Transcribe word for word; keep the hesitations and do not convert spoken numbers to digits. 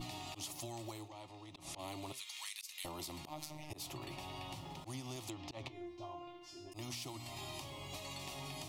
There's a four-way rivalry defined one of the greatest eras in boxing history. Relive their decade of dominance in the new show.